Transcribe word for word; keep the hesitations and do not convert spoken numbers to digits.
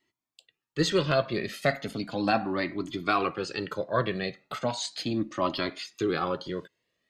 This will help you effectively collaborate with developers and coordinate cross-team projects throughout your